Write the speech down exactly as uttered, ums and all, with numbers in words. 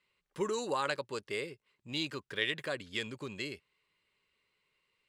ఎప్పుడూ వాడకపోతే నీకు క్రెడిట్ కార్డు ఎందుకుంది?